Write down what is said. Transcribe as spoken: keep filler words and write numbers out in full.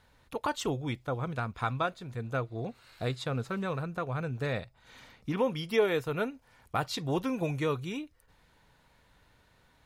똑같이 오고 있다고 합니다. 한 반반쯤 된다고 아이치언은 설명을 한다고 하는데 일본 미디어에서는 마치 모든 공격이